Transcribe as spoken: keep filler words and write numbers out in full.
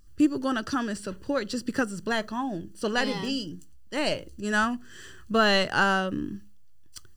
people going to come and support just because it's black owned. So let yeah. it be that, you know? But, um,